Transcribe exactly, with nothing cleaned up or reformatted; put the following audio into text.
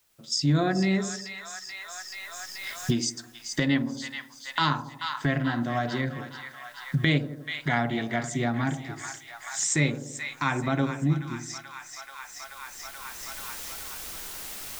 Opciones. Listo. Tenemos A. Fernando Vallejo. B. Gabriel García Márquez. C. Álvaro Mutis.